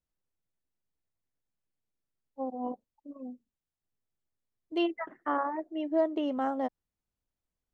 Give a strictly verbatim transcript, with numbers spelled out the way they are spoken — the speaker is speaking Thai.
โอ้ดีนะคะมีเพื่อนดีมากเลย